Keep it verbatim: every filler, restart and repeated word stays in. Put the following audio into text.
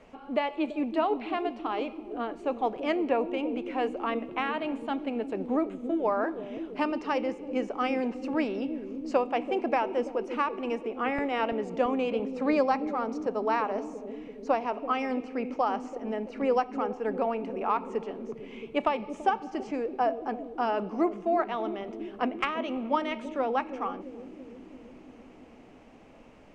that if you dope hematite, uh, so-called N-doping, because I'm adding something that's a group four, hematite is, is iron three. So if I think about this, what's happening is the iron atom is donating three electrons to the lattice. So I have iron three plus, and then three electrons that are going to the oxygens. If I substitute a, a, a group four element, I'm adding one extra electron.